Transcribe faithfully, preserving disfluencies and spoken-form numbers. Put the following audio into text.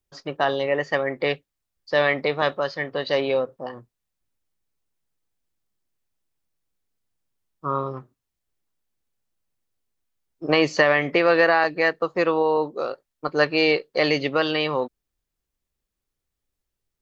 निकालने के लिए सेवेंटी सेवेंटी फाइव परसेंट तो चाहिए होता है। हाँ। नहीं, सेवेंटी वगैरह आ गया तो फिर वो अ, मतलब कि एलिजिबल नहीं होगा।